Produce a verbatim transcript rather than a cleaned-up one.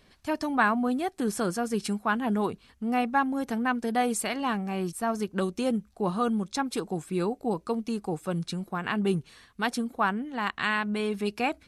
Theo thông báo mới nhất từ Sở Giao dịch Chứng khoán Hà Nội, ngày ba mươi tháng năm tới đây sẽ là ngày giao dịch đầu tiên của hơn một trăm triệu cổ phiếu của Công ty Cổ phần Chứng khoán An Bình, mã chứng khoán là a bê vê kép,